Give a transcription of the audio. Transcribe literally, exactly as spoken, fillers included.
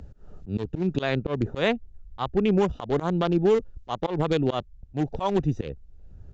নতুন ক্লায়েণ্টৰ বিষয়ে আপুনি মোৰ সাৱধানবাণীবোৰ পাতলভাৱে লোৱাত মোৰ খং উঠিছে।